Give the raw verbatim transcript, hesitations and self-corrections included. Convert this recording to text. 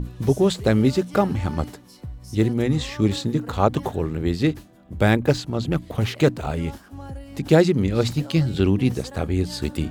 بہٕ گوس تمہ وز کم ہٮ۪متھ ییٚلہ میٲنس شُرۍ سٕنٛد کھاتہٕ کھولنہٕ وز بینکس منٛز مےٚ کھوشکیتھ آیہ تکیاز مےٚ ٲسۍ نہٕ کینٛہہ ضروری دستاویز سۭتۍ۔